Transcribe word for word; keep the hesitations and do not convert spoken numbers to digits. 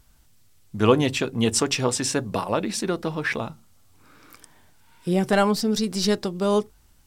Bylo něčo, něco, čeho jsi se bála, když jsi do toho šla? Já teda musím říct, že to byl